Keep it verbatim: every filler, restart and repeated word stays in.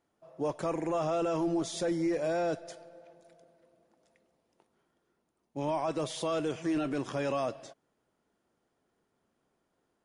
وكره لهم السيئات ووعد الصالحين بالخيرات.